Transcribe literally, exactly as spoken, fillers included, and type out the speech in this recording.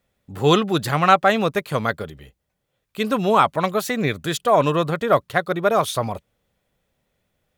ଭୁଲ୍ ବୁଝାମଣା ପାଇଁ ମୋତେ କ୍ଷମା କରିବେ, କିନ୍ତୁ ମୁଁ ଆପଣଙ୍କ ସେଇ ନିର୍ଦ୍ଦିଷ୍ଟ ଅନୁରୋଧଟି ରକ୍ଷା କରିବାରେ ଅସମର୍ଥ।